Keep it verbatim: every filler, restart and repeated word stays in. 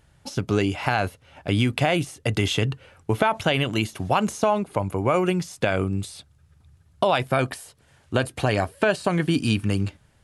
possibly have a U K edition without playing at least one song from the Rolling Stones. Alright folks, let's play our first song of the evening.